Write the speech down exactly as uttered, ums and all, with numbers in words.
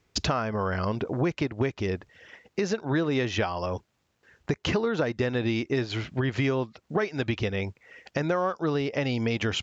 time around, Wicked Wicked isn't really a giallo. The killer's identity is revealed right in the beginning, and there aren't really any major